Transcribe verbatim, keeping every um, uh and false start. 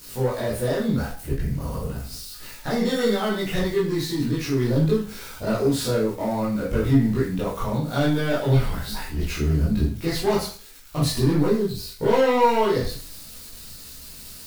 for F M. Flipping marvellous. How you doing? I'm Nick Hennigan. This is Literary London. Uh, also on bohemian britain dot com. And, uh, oh, what was that? Literary London. Guess what? I'm still in Wales. Oh, yes.